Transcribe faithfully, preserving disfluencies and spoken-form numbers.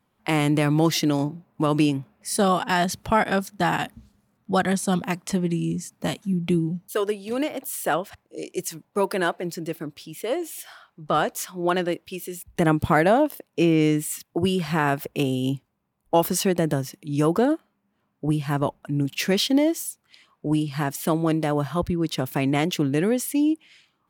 and their emotional well-being. So as part of that, what are some activities that you do? So the unit itself, it's broken up into different pieces. But one of the pieces that I'm part of is we have a officer that does yoga. We have a nutritionist. We have someone that will help you with your financial literacy.